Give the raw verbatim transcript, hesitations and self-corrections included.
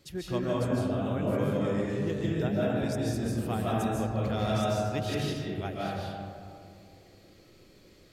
Willkommen zu einer neuen Folge hier in deinem Business and Finance Podcast. Richtig reich.